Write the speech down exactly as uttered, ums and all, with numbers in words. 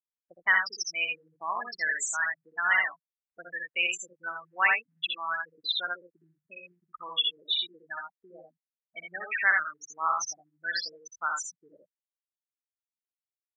The Countess made an involuntary sign of denial, but her face had grown white and drawn with the struggle to maintain composure that she did not feel, and no tremor was lost on the merciless prosecutor.